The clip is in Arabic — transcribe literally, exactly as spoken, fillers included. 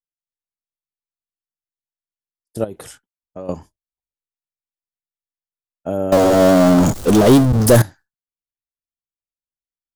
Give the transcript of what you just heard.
سترايكر. اه. آه، اللعيب ده